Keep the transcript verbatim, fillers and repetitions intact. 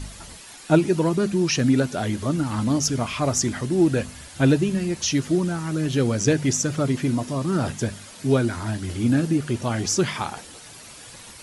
الإضرابات شملت أيضا عناصر حرس الحدود الذين يكشفون على جوازات السفر في المطارات والعاملين بقطاع الصحة.